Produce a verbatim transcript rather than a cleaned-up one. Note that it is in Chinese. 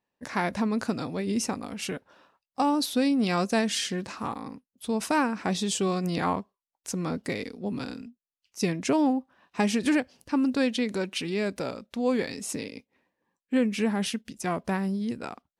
开，他们可能唯一想到是哦，所以你要在食堂做饭，还是说你要怎么给我们减重，还是就是他们对这个职业的多元性认知还是比较单一的。